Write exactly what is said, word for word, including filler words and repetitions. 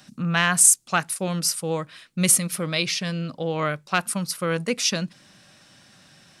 mass platforms for misinformation or platforms for addiction.